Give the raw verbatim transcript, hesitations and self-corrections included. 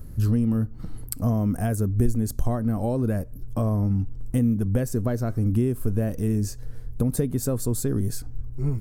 dreamer, um, as a business partner, all of that. Um, and the best advice I can give for that is don't take yourself so serious. Mm.